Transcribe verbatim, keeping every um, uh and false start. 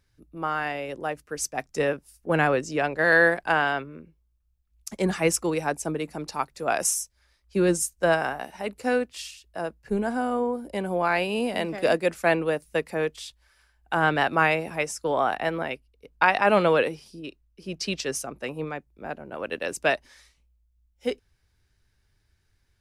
my life perspective when I was younger. Um, in high school, we had somebody come talk to us. He was the head coach of Punahou in Hawaii and okay. a good friend with the coach um, at my high school. And like, I, I don't know what he, he teaches something. He might, I don't know what it is, but he,